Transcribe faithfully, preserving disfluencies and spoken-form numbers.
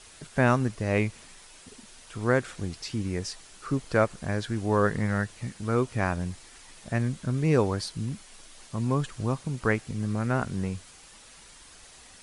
I found the day dreadfully tedious, cooped up as we were in our low cabin, and a meal was a most welcome break in the monotony.